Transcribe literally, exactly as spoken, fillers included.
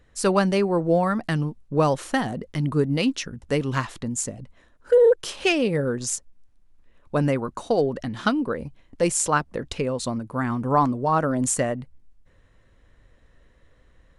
So when they were warm and well-fed and good-natured, they laughed and said, "Who cares?" When they were cold and hungry, they slapped their tails on the ground or on the water and said,